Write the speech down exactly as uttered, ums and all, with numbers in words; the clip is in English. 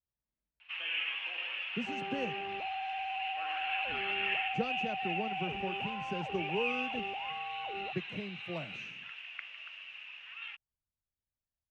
This is big. John chapter one, verse fourteen says, the Word became flesh.